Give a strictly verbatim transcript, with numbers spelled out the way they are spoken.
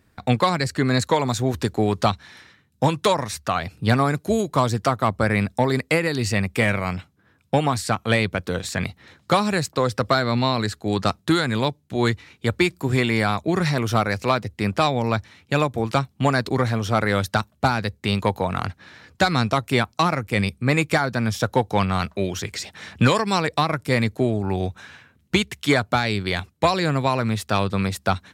On kahdeskymmeneskolmas huhtikuuta, on torstai ja noin kuukausi takaperin olin edellisen kerran omassa leipätyössäni. kahdestoista päivä maaliskuuta työni loppui ja pikkuhiljaa urheilusarjat laitettiin tauolle ja lopulta monet urheilusarjoista päätettiin kokonaan. Tämän takia arkeni meni käytännössä kokonaan uusiksi. Normaali arkeeni kuuluu pitkiä päiviä, paljon valmistautumista,